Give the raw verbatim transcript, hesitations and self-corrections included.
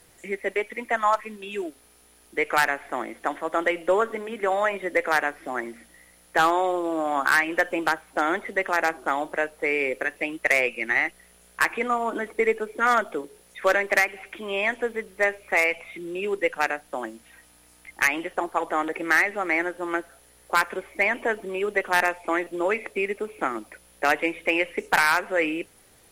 receber trinta e nove mil declarações. Estão faltando aí doze milhões de declarações. Então, ainda tem bastante declaração para ser, para ser entregue, né? Aqui no, no Espírito Santo, foram entregues quinhentas e dezessete mil declarações. Ainda estão faltando aqui mais ou menos umas quatrocentas mil declarações no Espírito Santo. Então, a gente tem esse prazo aí